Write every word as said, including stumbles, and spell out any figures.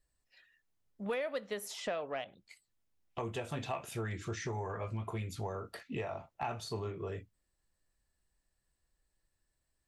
Where would this show rank? Oh, definitely top three for sure of McQueen's work. Yeah, absolutely.